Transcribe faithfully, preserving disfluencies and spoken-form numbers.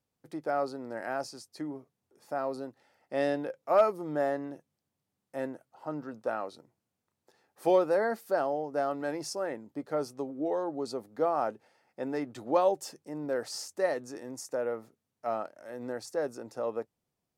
fifty thousand, and their asses two thousand, and of men an hundred thousand. For there fell down many slain, because the war was of God, and they dwelt in their steads instead of uh, in their steads until the